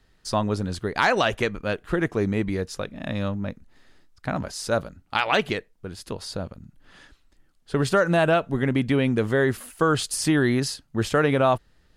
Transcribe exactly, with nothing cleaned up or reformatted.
The song wasn't as great. I like it, but, but critically, maybe it's like, eh, you know, it's kind of a seven. I like it, but it's still a seven. So we're starting that up. We're going to be doing the very first series. We're starting it off